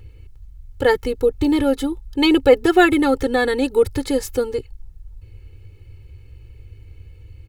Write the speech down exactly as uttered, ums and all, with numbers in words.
ప్రతి పుట్టినరోజు నేను పెద్దవాడినవుతున్నానని గుర్తుచేస్తుంది.